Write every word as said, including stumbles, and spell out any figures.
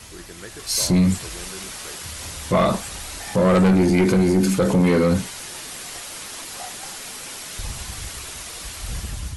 Sim. Pá, fora da visita, a visita fica com medo, né?